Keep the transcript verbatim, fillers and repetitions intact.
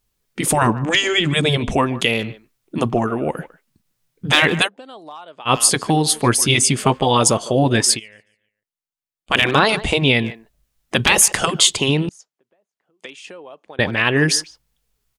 before a really, really important game in the border war. There, there have been a lot of obstacles for C S U football as a whole this year. But in my opinion, the best coached teams, they show up when it matters.